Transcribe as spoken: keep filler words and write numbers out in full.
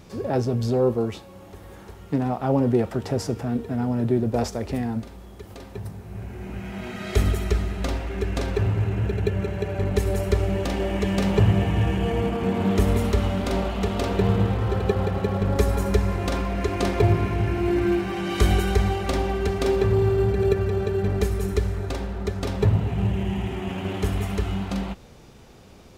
as observers. You know, I want to be a participant and I want to do the best I can.